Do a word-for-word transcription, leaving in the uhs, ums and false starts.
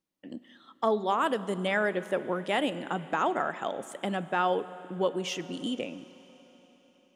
a lot of the narrative that we're getting about our health and about what we should be eating.